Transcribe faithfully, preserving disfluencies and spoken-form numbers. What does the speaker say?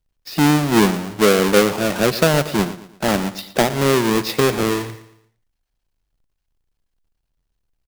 試完和留下喺沙田，但唔知搭咩嘢車去。